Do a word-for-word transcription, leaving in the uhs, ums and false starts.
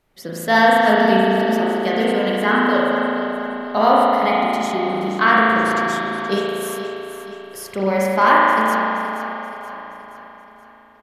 Some cells how they fuse themselves together. So an example of connective tissue would be adipose tissue. It stores fat, it's